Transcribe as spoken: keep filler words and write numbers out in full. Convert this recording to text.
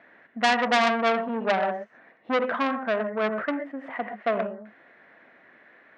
Vagabond though he was, he had conquered where princes had failed.